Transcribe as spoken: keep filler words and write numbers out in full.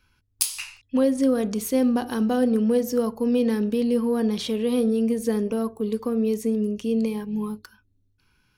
Mwezi wa Disemba ambao ni mwezi wa kumi na mbili huwa na sherehe nyingi za ndoa kuliko miezi mingine ya mwaka.